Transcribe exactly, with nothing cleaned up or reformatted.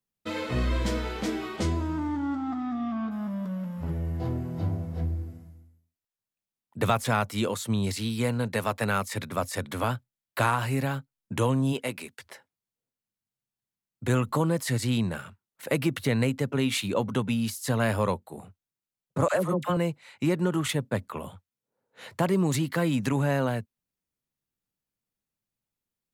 dvacátého osmého října devatenáct set dvacet dva, Káhira, Dolní Egypt. Byl konec října, v Egyptě nejteplejší období z celého roku. Pro Evropany jednoduše peklo. Tady mu říkají druhé léto.